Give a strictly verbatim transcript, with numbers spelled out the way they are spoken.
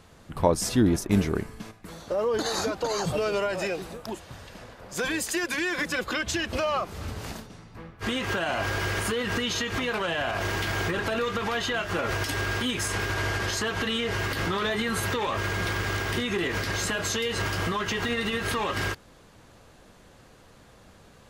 cause serious injury. Завести двигатель, включить нам! Пита, цель тысяча первая, вертолетная площадка, X шестьдесят три ноль один сто, Y шестьдесят шесть ноль четыре девятьсот.